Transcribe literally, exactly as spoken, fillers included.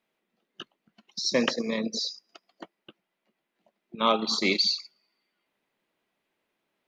sentiment analysis